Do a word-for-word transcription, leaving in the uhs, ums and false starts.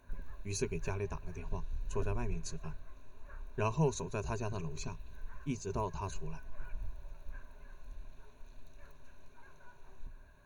于是给家里打了电话，坐在外面吃饭，然后守在他家的楼下，一直到他出来。